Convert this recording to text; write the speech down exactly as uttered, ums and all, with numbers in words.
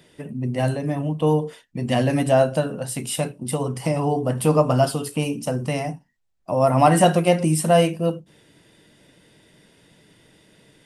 विद्यालय में हूँ तो विद्यालय में ज्यादातर शिक्षक जो होते हैं वो बच्चों का भला सोच के ही चलते हैं। और हमारे साथ तो क्या तीसरा एक